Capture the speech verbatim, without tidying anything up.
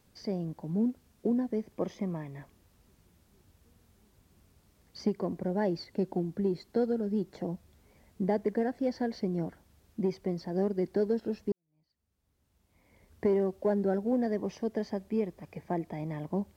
en común una vez por semana. Si comprobáis que cumplís todo lo dicho, dad gracias al Señor, dispensador de todos los bienes. Pero cuando alguna de vosotras advierta que falta en algo,